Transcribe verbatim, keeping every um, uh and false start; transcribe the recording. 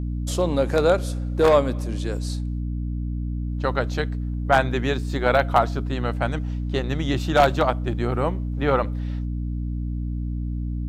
Sonuna kadar devam ettireceğiz. Çok açık. Ben de bir sigara karşıtıyım efendim. Kendimi yeşil ağacı addediyorum diyorum.